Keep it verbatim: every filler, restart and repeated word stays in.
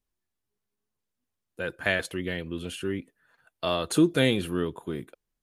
that past three game losing streak. Uh, two things real quick.